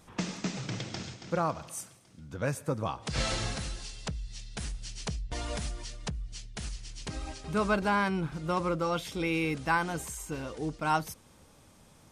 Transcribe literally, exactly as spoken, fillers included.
Pravac dvesta dva. Dobar dan, dobrodošli danas u pravcu